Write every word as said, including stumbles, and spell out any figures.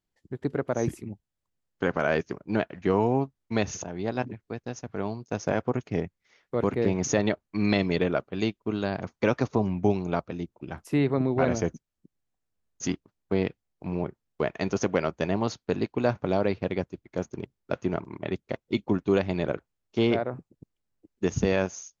Yo estoy Sí, preparadísimo. preparadísimo. No, yo me sabía la respuesta a esa pregunta, ¿sabe por qué? Porque en Porque ese año me miré la película, creo que fue un boom la película. sí, fue muy buena. Parece, sí, fue muy buena. Entonces, bueno, tenemos películas, palabras y jergas típicas de Latinoamérica y cultura general. ¿Qué Claro. deseas